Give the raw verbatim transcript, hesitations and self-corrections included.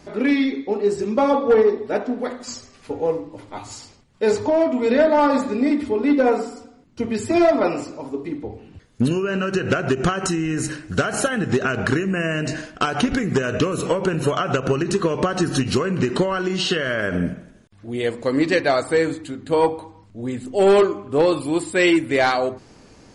Agree on a Zimbabwe that works for all of us. As called, we realize the need for leaders to be servants of the people. Ncube noted that the parties that signed the agreement are keeping their doors open for other political parties to join the coalition. We have committed ourselves to talk with all those who say they are